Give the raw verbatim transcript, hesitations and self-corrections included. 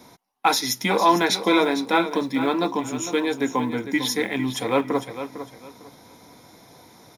Asistió a una escuela dental continuando con sus sueños de convertirse en luchador profesional.